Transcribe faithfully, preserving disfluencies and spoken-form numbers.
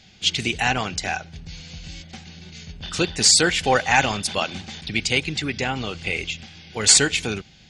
to the Add-on tab. Click the Search for Add-ons button to be taken to a download page, or search for the